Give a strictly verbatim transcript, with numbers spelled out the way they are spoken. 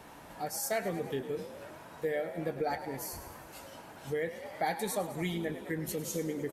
I sat on the table, there in the blackness, with patches of green and crimson swimming before